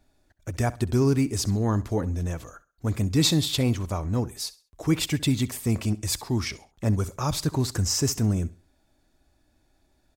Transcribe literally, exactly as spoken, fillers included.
Adaptability is more important than ever. When conditions change without notice, quick strategic thinking is crucial. And with obstacles consistently